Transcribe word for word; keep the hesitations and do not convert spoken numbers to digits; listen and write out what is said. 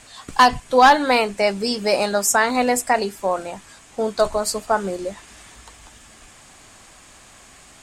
Actualmente vive en Los Ángeles, California, junto con su familia.